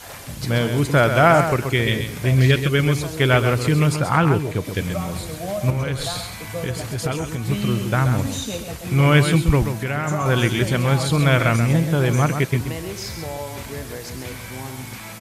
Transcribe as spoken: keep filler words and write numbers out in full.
Me gusta dar porque de inmediato vemos que la adoración no es algo que obtenemos, no es, es, es algo que nosotros damos, no es un programa de la iglesia, no es una herramienta de marketing.